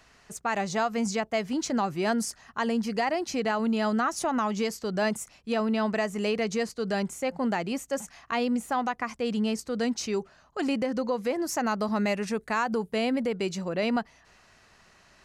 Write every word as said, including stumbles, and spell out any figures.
Para jovens de até vinte e nove anos, além de garantir a União Nacional de Estudantes e a União Brasileira de Estudantes Secundaristas a emissão da carteirinha estudantil. O líder do governo, senador Romero Jucá, do P M D B de Roraima,